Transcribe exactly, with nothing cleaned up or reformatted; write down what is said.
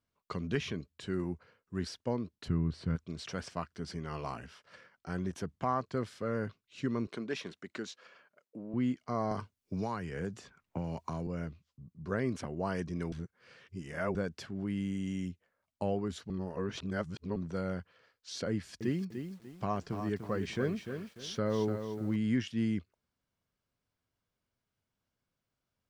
conditioned to respond to certain stress factors in our life. And it's a part of uh, human conditions because we are wired, or our brains are wired in a way yeah, that we always want to never on the safety part of the equation. So we usually